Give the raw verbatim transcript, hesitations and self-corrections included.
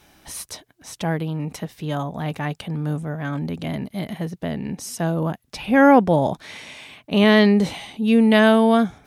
st- starting to feel like I can move around again. It has been so terrible. And you know